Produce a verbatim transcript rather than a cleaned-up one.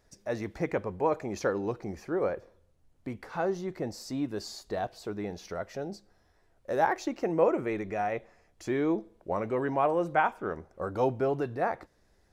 As you pick up a book and you start looking through it, because you can see the steps or the instructions, it actually can motivate a guy to want to go remodel his bathroom or go build a deck.